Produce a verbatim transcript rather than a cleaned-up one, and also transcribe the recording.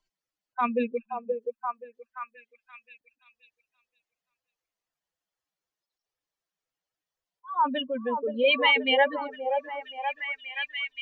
हाँ बिल्कुल, हाँ बिल्कुल, हाँ बिल्कुल, हाँ बिल्कुल, हाँ बिल्कुल, हाँ बिल्कुल, हाँ बिल्कुल। हाँ बिल्कुल, बिल्कुल, यही मैं मेरा भी कुछ मेरा भी मेरा भी मेरा भी